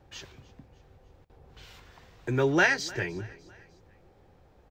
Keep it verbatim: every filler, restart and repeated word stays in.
And the last thing